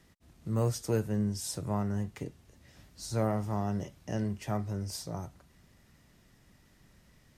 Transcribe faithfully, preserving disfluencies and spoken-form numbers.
Most live in savanna, savanna and Champasak.